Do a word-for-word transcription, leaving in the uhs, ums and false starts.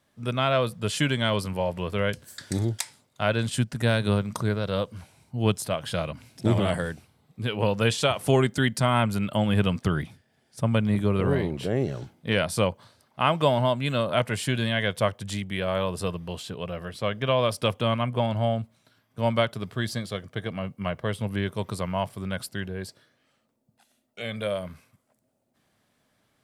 the night I was the shooting I was involved with, right? Mm-hmm. I didn't shoot the guy. Go ahead and clear that up. Woodstock shot him. That's not mm-hmm. what I heard. Well, they shot forty-three times and only hit him three. Somebody need to go to the oh, range. Damn. Yeah, so I'm going home. You know, after shooting, I got to talk to G B I, all this other bullshit, whatever. So I get all that stuff done. I'm going home, going back to the precinct so I can pick up my, my personal vehicle because I'm off for the next three days. And um,